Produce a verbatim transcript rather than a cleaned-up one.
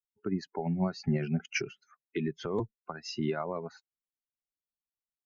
преисполнилось нежных чувств, и лицо просияло восторгом.